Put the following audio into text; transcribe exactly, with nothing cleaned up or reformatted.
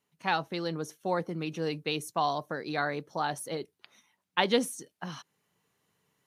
Kyle Freeland was fourth in Major League Baseball for E R A plus. It, I just, uh,